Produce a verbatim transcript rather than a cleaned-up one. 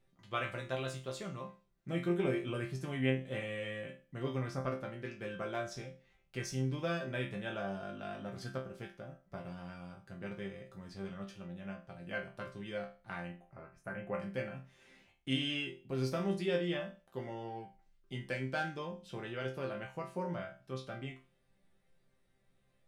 para enfrentar la situación, ¿no? No, y creo que lo, lo dijiste muy bien. Eh, me voy con esa parte también del, del balance, que sin duda nadie tenía la, la, la receta perfecta para cambiar de, como decía, de la noche a la mañana, para ya adaptar tu vida a, a estar en cuarentena. Y pues estamos día a día como intentando sobrellevar esto de la mejor forma. Entonces también